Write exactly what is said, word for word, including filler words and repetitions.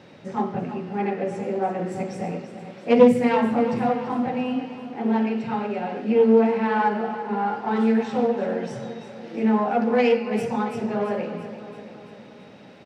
company when it was eleven sixty-eight. It is now Hotel Company, and let me tell you, you have uh, on your shoulders, you know, a great responsibility.